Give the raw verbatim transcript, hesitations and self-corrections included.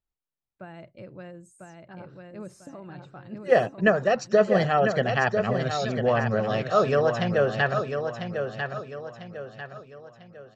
but it was, but uh, it was, it was so much fun. Yeah, so no, that's definitely yeah, how it's no, going to happen. I want to see one where like, oh, Yo La Tengo's having, oh, Yo La Tengo's having, oh, Yo La Tengo's having, oh, Yo La Tengo's